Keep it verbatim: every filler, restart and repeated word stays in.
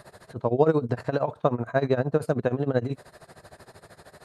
تطوّري وتدخّلي أكتر من حاجة، يعني أنتِ مثلًا بتعملي مناديل